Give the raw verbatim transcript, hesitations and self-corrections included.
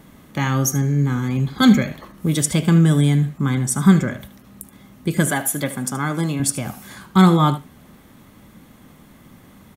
thousand nine hundred. We just take a million minus one hundred because that's the difference on our linear scale. On a log